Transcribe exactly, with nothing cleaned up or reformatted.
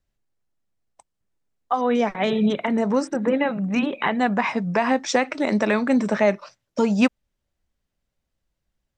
اه يا عيني، انا بص زينب دي انا بحبها بشكل انت لا يمكن تتخيل. طيب.